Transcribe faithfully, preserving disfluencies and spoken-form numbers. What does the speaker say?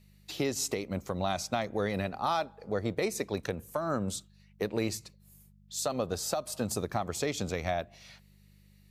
his statement from last night, where in an odd, where he basically confirms at least some of the substance of the conversations they had.